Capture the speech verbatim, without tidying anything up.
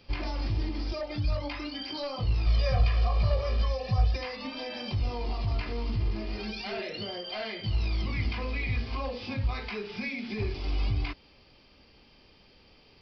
Diseases.